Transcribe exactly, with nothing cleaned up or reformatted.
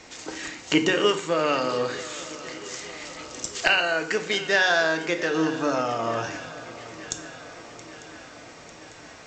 Kita over. Ah, kita kita over.